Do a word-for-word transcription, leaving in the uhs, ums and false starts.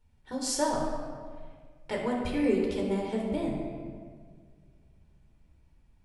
How so? At what period can that have been?